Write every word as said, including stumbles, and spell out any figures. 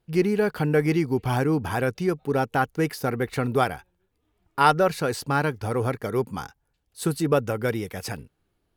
गिरी र खण्डगिरी गुफाहरू भारतीय पुरातात्त्विक सर्वेक्षणद्वारा आदर्श स्मारक धरोहरका रूपमा सूचीबद्ध गरिएका छन्।